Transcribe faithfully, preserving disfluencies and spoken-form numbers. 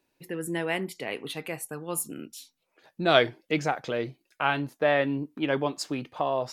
if there was no end date, which I guess there wasn't. No, exactly. And then, you know, once we'd passed